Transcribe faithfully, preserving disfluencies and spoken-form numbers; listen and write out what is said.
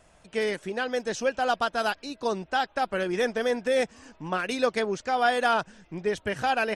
que finalmente suelta la patada y contacta, pero evidentemente Marilo que buscaba era despejar al